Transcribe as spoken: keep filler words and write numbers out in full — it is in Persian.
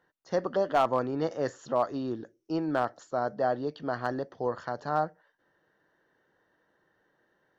طبق قوانین اسرائیل این مقصد در یک محل پرخطر